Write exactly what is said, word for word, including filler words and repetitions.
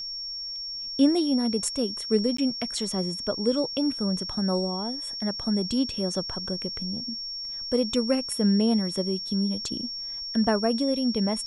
In the United States, religion exercises but little influence upon the laws and upon the details of public opinion, but it directs the manners of the community, and by regulating domestic